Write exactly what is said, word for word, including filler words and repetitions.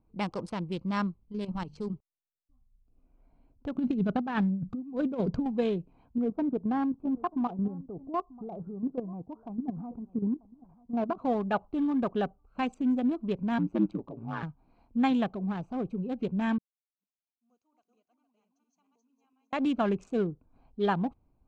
Đảng Cộng sản Việt Nam, Lê Hoài Trung. Thưa quý vị và các bạn, cứ mỗi độ thu về, người dân Việt Nam trên khắp mọi miền Tổ quốc lại hướng về ngày Quốc khánh mùng hai tháng chín. Ngày Bác Hồ đọc tuyên ngôn độc lập, khai sinh ra nước Việt Nam Dân chủ Cộng hòa, nay là Cộng hòa xã hội chủ nghĩa Việt Nam, đã đi vào lịch sử là mốc